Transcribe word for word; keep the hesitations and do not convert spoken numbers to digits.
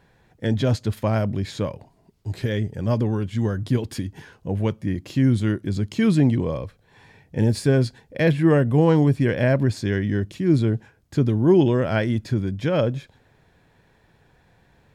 and justifiably so. Okay. In other words, you are guilty of what the accuser is accusing you of. And it says, as you are going with your adversary, your accuser, to the ruler, that is to the judge,